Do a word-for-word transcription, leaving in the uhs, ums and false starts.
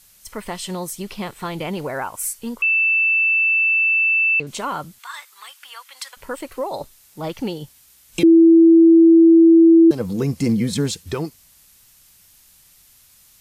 professionals you can't find anywhere else, including a new job, but might be open to the perfect role, like me. Of LinkedIn users don't